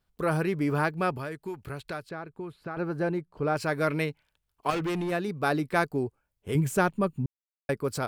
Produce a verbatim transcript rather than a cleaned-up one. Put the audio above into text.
प्रहरी विभागमा भएको भ्रष्टाचारको सार्वजनिक खुलासा गर्ने अल्बेनियाली बालिकाको हिंसात्मक मृत्यु भएको छ।